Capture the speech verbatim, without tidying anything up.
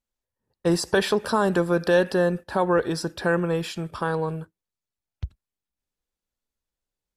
A special kind of a dead-end tower is a termination pylon.